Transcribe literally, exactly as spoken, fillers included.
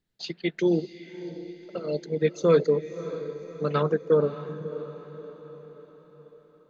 চিকি two তুমি দেখছো হয়তো, বা নাও দেখতে পারো।